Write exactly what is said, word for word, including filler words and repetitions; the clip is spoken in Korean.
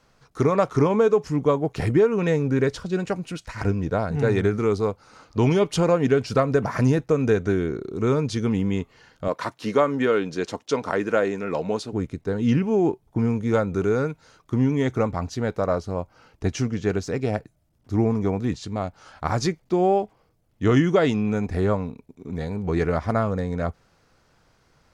그러나 그럼에도 불구하고 개별 은행들의 처지는 조금씩 다릅니다. 그러니까 음. 예를 들어서 농협처럼 이런 주담대 많이 했던 데들은 지금 이미 어, 각 기관별 이제 적정 가이드라인을 넘어서고 있기 때문에 일부 금융기관들은 금융위의 그런 방침에 따라서 대출 규제를 세게 해, 들어오는 경우도 있지만 아직도 여유가 있는 대형 은행, 뭐 예를 들어 하나은행이나